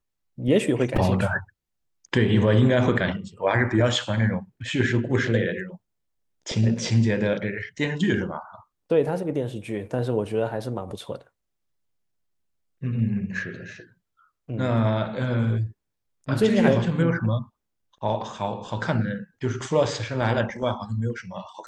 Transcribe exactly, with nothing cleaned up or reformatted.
也许会感哦，对，兴趣。对，我应该会感兴趣。我还是比较喜欢这种叙事故事类的这种情情节的，这是电视剧是吧？对，它是个电视剧，但是我觉得还是蛮不错的。嗯，是的，是的。嗯，那呃啊，你最近还最近好像没有嗯什么好好好看的，就是除了《死神来了》之外，好像没有什么好